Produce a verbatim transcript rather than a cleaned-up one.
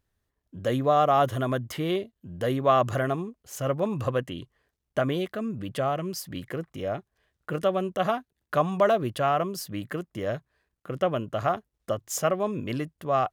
दैवाराधनमध्ये दैवाभरणं सर्वं भवति तमेकं विचारं स्वीकृत्य कृतवन्तः कम्बळविचारं स्वीकृत्य कृतवन्तः तत्सर्वं मिलित्वा